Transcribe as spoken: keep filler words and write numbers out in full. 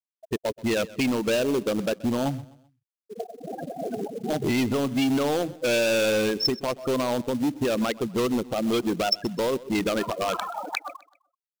C'est parce qu'il y a un prix Nobel dans le bâtiment. Ils ont dit non, euh, c'est parce qu'on a entendu qu'il y a Michael Jordan, le fameux du basketball, qui est dans les parages.